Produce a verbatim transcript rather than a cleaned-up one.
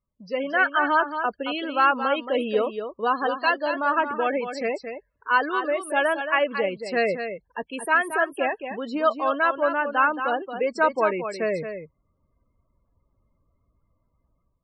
जहिना अहाँ अप्रैल वा मई कहियो वा हल्का गर्माहट बढ़ैत छै, आलू में सड़न आबि जाइत छै आ किसान सब के बुझियो औना पौना दाम पर बेचऽ पड़ैत छै।